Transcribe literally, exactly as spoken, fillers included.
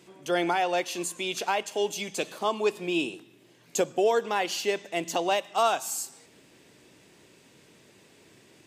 During my election speech, I told you to come with me, to board my ship, and to let us